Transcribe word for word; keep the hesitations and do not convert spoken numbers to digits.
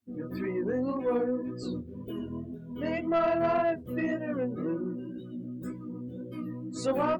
Your three little words make my life bitter and blue. So I